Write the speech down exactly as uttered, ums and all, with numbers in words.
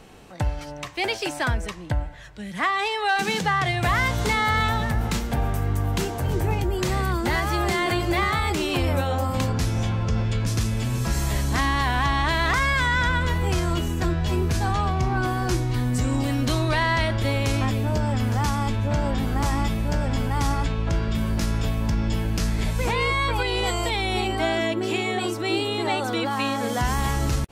Finish these songs with me. But I ain't worried about it right now. Keep me dreaming on. nineteen ninety-nine heroes. I feel something so wrong. Doing the right thing. I couldn't lie, couldn't lie, couldn't lie. Everything that kills me makes me feel alive.